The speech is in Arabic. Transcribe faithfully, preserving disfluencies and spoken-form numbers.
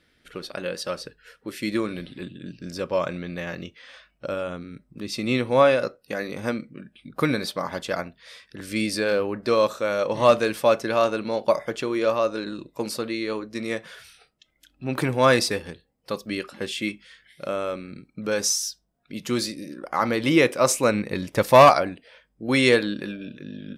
فلوس على أساسه ويفيدون الزبائن منه يعني. لسنين هواية يعني هم كنا نسمع حكي عن الفيزا والدوخة وهذا الفات لهذا الموقع حكوية هذا القنصلية والدنيا ممكن هواية سهل تطبيق هالشي بس يجوز عملية أصلا التفاعل ويا